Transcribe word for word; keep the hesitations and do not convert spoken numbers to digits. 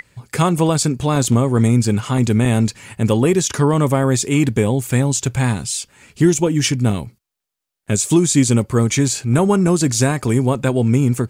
Convalescent plasma remains in high demand, and the latest coronavirus aid bill fails to pass. Here's what you should know. As flu season approaches, no one knows exactly what that will mean for